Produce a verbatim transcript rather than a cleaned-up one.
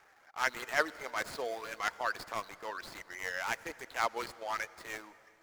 I mean, everything in my soul and my heart is telling me go receiver here. I think the Cowboys want it too.